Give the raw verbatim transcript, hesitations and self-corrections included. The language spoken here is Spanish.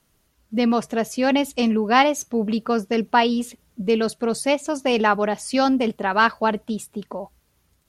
Demostraciones en lugares públicos del país de los procesos de elaboración del trabajo artístico.